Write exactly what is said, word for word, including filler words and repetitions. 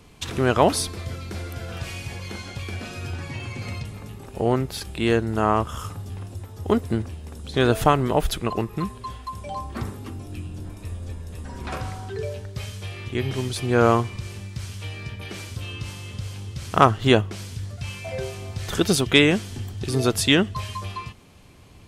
Gehen wir raus. Und gehen nach unten. Wir fahren mit dem Aufzug nach unten. Irgendwo müssen ja... Ah, hier. Drittes O G ist unser Ziel.